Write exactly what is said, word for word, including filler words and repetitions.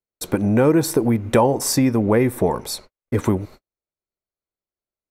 but notice that we don't see the waveforms. If we